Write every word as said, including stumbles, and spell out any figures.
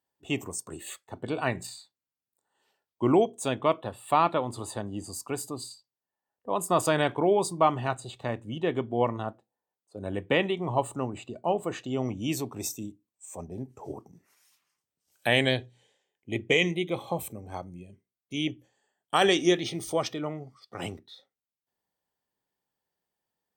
Petrusbrief, Kapitel eins. Gelobt sei Gott, der Vater unseres Herrn Jesus Christus, der uns nach seiner großen Barmherzigkeit wiedergeboren hat, zu einer lebendigen Hoffnung durch die Auferstehung Jesu Christi von den Toten. Eine lebendige Hoffnung haben wir, die alle irdischen Vorstellungen sprengt.